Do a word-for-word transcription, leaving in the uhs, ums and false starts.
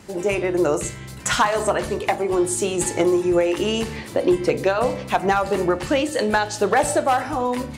Dated in those tiles that I think everyone sees in the U A E that need to go have now been replaced and match the rest of our home.